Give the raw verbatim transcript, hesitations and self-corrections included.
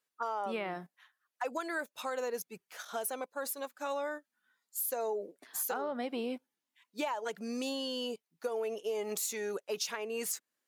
Um, yeah. I wonder if part of that is because I'm a person of color. So, so oh, maybe. Yeah, like me going into a Chinese